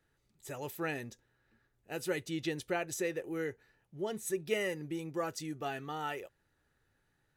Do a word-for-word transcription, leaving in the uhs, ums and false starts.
Tell a friend. That's right, D Gens. Proud to say that we're once again being brought to you by my